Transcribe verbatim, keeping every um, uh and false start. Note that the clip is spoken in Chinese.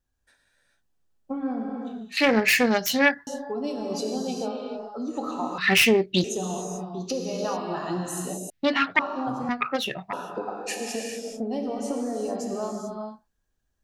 嗯，是的，是的。其实国内呢，我觉得那个路考还是比较比这边要难一些，因为它划分的非常科学化，对吧？是不是？你那种是不是也什么